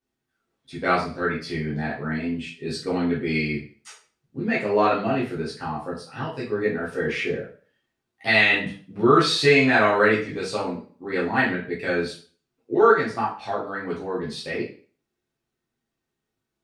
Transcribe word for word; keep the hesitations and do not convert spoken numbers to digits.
two thousand thirty-two in that range is going to be, we make a lot of money for this conference. I don't think we're getting our fair share. And we're seeing that already through this own realignment because Oregon's not partnering with Oregon State.